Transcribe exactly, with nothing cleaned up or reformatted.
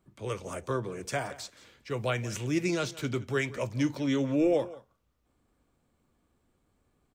political hyperbole, attacks. Joe Biden is leading us to the brink of nuclear war.